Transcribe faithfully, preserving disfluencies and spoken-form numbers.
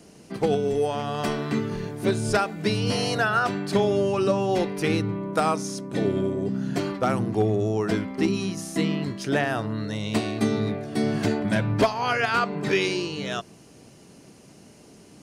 På, för Sabina tål och tittas på, där hon går ut i sin klänning med bara ben.